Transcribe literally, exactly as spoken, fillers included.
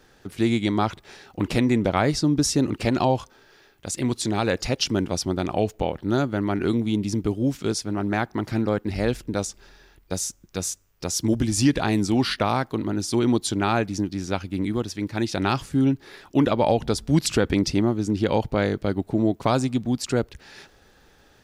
Pflege gemacht und kenne den Bereich so ein bisschen und kenne auch das emotionale Attachment, was man dann aufbaut, ne? Wenn man irgendwie in diesem Beruf ist, wenn man merkt, man kann Leuten helfen, das, das, das, das mobilisiert einen so stark und man ist so emotional diese, diese Sache gegenüber, deswegen kann ich da nachfühlen. Und aber auch das Bootstrapping-Thema, wir sind hier auch bei, bei Gocomo quasi gebootstrapped.